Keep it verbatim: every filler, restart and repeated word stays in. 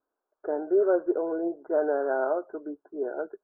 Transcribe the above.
Canby was the only general to be killed